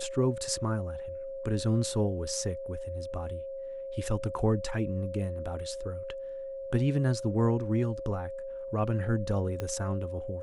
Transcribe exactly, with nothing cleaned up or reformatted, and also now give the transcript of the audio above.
strove to smile at him, but his own soul was sick within his body. He felt the cord tighten again about his throat. But even as the world reeled black, Robin heard dully the sound of a horn.